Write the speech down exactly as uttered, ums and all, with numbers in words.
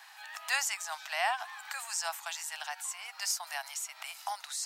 Deux exemplaires que vous offre Gisèle Ratzé de son dernier C D En douceur.